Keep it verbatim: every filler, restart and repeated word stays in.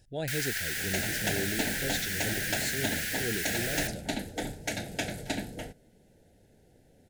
Why hesitate when it is merely a question of a little sooner or a little later?